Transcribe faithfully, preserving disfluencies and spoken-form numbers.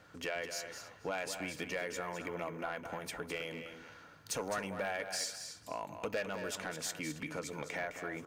Jags, last week the Jags are only giving up nine points per game to running backs, um, but that number is kind of skewed because of McCaffrey.